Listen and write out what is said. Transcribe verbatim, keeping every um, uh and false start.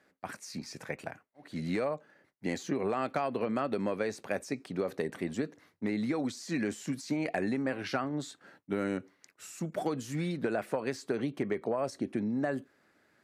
partie, c'est très clair. Donc, il y a, bien sûr, l'encadrement de mauvaises pratiques qui doivent être réduites, mais il y a aussi le soutien à l'émergence d'un sous-produit de la foresterie québécoise qui est une alternative